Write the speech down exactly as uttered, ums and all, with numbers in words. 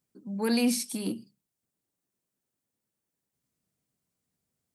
বলিস কি?